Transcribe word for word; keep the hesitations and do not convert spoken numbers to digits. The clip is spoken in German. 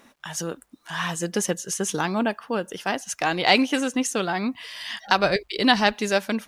Also, ah, sind das jetzt ist das lang oder kurz? Ich weiß es gar nicht. Eigentlich ist es nicht so lang, aber irgendwie innerhalb dieser fünf